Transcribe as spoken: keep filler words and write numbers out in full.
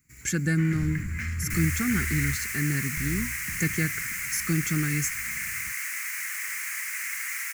przede mną skończona ilość energii, tak jak skończona jest